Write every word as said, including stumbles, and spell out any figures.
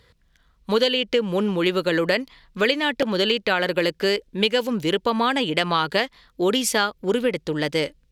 முதலீட்டு முன்மொழிவுகளுடன் வெளிநாட்டு முதலீட்டாளர்களுக்கு மிகவும் விருப்பமான இடமாக ஒடிசா உருவெடுத்துள்ளது.